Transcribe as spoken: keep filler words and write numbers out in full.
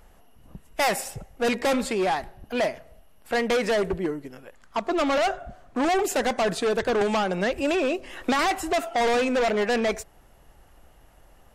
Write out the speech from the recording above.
S welcome ചെയ്യാൻ അല്ലേ, frontage ആയിട്ട് ഉപയോഗിക്കുന്നത്. അപ്പൊ നമ്മള് റൂംസ് ഒക്കെ പഠിച്ചു, ഏതൊക്കെ റൂമാണെന്ന്. ഇനി മാച്ച് ദ ഫോളോയിങ് എന്ന് പറഞ്ഞിട്ട് നെക്സ്റ്റ്